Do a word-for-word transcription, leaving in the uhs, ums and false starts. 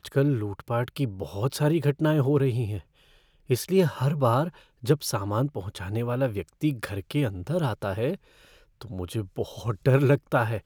आजकल लूट पाट की बहुत सारी घटनाएँ हो रही हैं, इसलिए हर बार जब सामान पहुँचाने वाला व्यक्ति घर के अंदर आता है तो मुझे बहुत डर लगता है।